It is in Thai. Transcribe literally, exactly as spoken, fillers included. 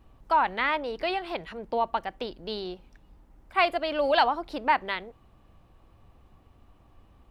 ก่อนหน้านี้ก็ยังเห็นทำตัวปกติดีใครจะไปรู้แหละว่าเขาคิดแบบนั้น